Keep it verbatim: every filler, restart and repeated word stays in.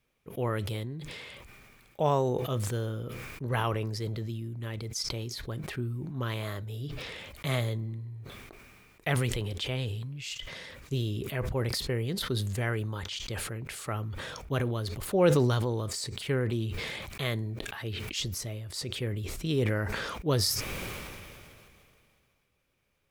Oregon. All of the routings into the United States went through Miami, and everything had changed. The airport experience was very much different from what it was before. The level of security, and I should say of security theater, was